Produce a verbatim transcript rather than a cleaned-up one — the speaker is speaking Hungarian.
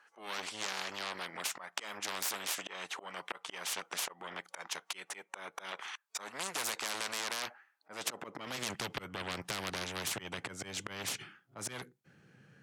volt hiánya, meg most már Cam Johnson is ugye egy hónapra kiesett, és abból meg csak két hét telt el. Szóval, hogy mindezek ellenére ez a csapat már megint top ötben van támadásban és védekezésben, és azért